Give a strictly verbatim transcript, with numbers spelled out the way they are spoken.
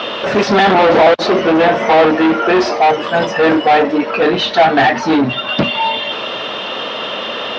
Fishman was also present for the press conference held by the Calista magazine.